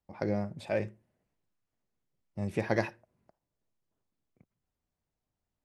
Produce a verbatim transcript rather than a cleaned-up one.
او حاجة مش حقيقية؟ يعني في حاجة ح-